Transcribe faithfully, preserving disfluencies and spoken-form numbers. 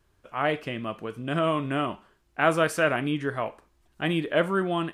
I came up with, no, no. As I said, I need your help. I need everyone